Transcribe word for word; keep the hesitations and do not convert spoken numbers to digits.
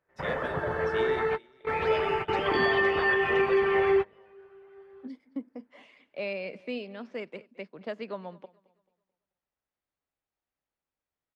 Eh, sí, no sé, te te escuché así como un poco